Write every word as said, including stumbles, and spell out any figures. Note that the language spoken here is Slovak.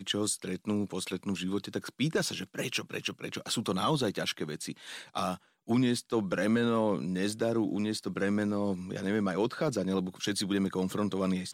čo ho stretnú, poslednú v živote, tak spýta sa, že prečo, prečo, prečo. A sú to naozaj ťažké veci. A uniesť to bremeno nezdaru, uniesť to bremeno, ja neviem, aj odchádzanie, lebo všetci budeme konfrontovaní aj s